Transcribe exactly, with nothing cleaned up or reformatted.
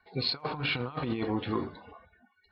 The cell phone should not be able to